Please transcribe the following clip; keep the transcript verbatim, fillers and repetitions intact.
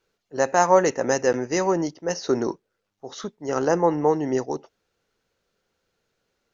La parole est à Madame Véronique Massonneau, pour soutenir l'amendement numéro trois.